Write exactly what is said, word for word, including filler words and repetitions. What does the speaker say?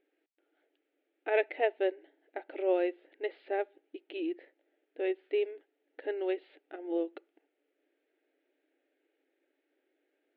ar y cefn ac roedd nesaf i gyd, doedd dim cynnwys amlwg.